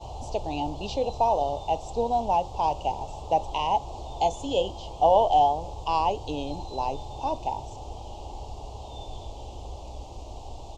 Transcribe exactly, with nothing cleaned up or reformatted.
Instagram, be sure to follow at School and Life Podcast. That's at S C H O O L I N Life Podcast.